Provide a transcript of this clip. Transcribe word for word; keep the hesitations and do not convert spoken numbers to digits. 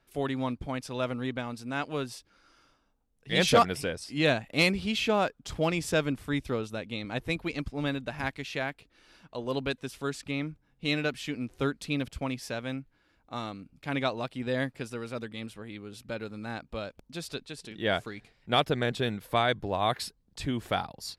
forty-one points, eleven rebounds, and that was he and shot, seven assists. Yeah, and he shot twenty-seven free throws that game. I think we implemented the Hack-a-Shack a little bit this first game. He ended up shooting thirteen of twenty-seven. Um, kind of got lucky there because there was other games where he was better than that, but just a, just a yeah. freak. Not to mention five blocks, two fouls.